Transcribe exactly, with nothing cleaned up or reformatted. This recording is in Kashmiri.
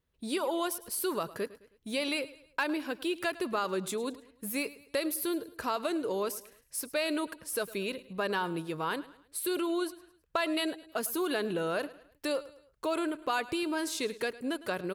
یہِ اوس سُہ وقت ییٚلہِ امہِ حقیقتہٕ باوجوٗد زِ تٔمۍ سُنٛد خاوند اوس سپینُک سفیر بناونہٕ یِوان، سُہ روٗز پننٮ۪ن اصوٗلن لٲر تہٕ کوٚرُن پارٹی منٛز شرکت نہٕ کرنُک۔